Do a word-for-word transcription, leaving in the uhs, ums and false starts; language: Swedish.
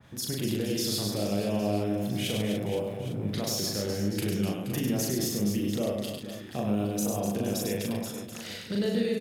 Inte så mycket glaze och sånt där. Jag kör ner på de klassiska kryddorna. Tidigare spist och en bit lök. Använder nästan alltid när jag steker något. Men när du